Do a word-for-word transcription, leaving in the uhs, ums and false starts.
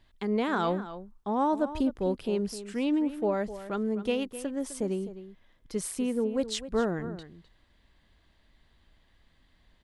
And now all the people came streaming forth from the gates of the city to see the witch burned.